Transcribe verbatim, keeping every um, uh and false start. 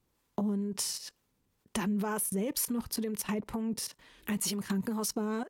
Und dann war es selbst noch zu dem Zeitpunkt, als ich im Krankenhaus war,